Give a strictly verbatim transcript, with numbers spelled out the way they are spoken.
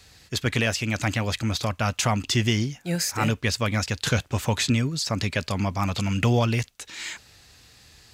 Det spekuleras kring att han kanske kommer starta Trump T V. Han uppges vara ganska trött på Fox News. Han tycker att de har behandlat honom dåligt.